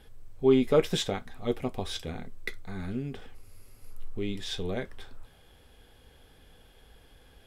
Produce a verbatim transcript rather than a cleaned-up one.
We go to the stack, open up our stack, and we select